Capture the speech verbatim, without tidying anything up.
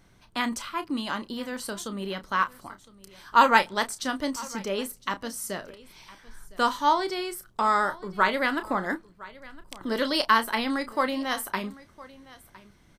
and tag me on either social media platform. All right, let's jump into today's episode. The holidays are right around the corner. Literally, as I am recording this, I'm